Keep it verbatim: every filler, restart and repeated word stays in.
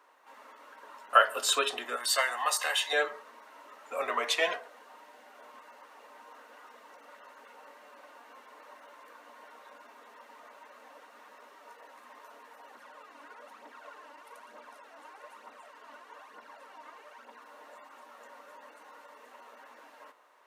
Alright, let's switch and do the other side of the mustache again. Under my chin.